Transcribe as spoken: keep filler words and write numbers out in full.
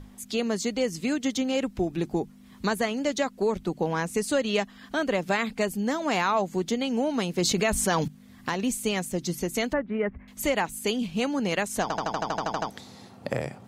esquemas de desvio de dinheiro público. Mas ainda de acordo com a assessoria, André Vargas não é alvo de nenhuma investigação. A licença de sessenta dias será sem remuneração. É.